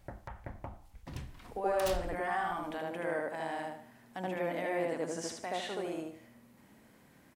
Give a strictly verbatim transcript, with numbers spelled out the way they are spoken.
oil in the ground under, uh, under an area that was especially